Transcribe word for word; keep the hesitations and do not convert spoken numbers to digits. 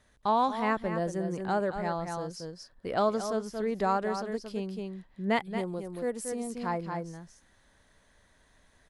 All happened as in the other palaces. The eldest of the three daughters of the king met him with courtesy and kindness.